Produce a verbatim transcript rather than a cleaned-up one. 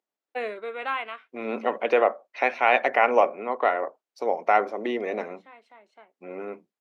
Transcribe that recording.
เออเป็นไปได้นะอืมอาจจะแบบคล้ายๆอาการหลอนมากกว่าแบบสมองตายเป็นซอมบี้เหมือนในหนังใช่ๆๆอืม